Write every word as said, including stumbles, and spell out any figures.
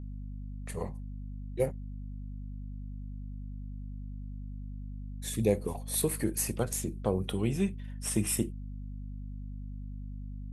tu vois? Là, je suis d'accord. Sauf que c'est pas que c'est pas autorisé, c'est que c'est